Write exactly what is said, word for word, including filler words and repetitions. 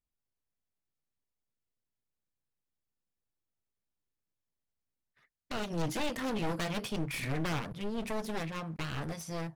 对你这一趟旅游感觉挺值的，就一周基本上把那些